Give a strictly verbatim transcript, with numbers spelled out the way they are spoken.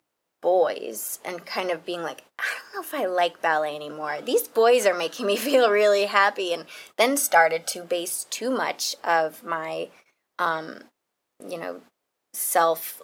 boys and kind of being like, I don't know if I like ballet anymore. These boys are making me feel really happy, and then started to base too much of my, um, you know, self